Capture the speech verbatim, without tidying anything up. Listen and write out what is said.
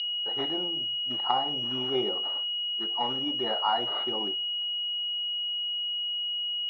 hidden behind the veil, with only their eyes showing.